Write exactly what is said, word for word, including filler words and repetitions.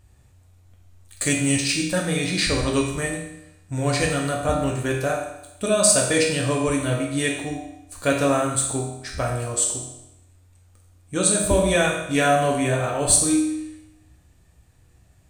Keď dnes čítame Ježišov rodokmeň, môže nám napadnúť veta, ktorá sa bežne hovorí na vidieku v Katalánsku, Španielsku. Jozefovia, Jánovia a osly